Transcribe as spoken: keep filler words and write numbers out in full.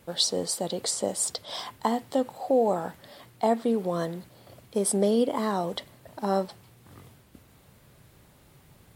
forces that exist. At the core, everyone is made out of